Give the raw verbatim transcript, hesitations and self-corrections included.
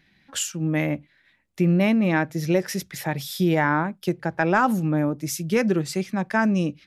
την έννοια της λέξης πειθαρχία και καταλάβουμε ότι η συγκέντρωση έχει να κάνει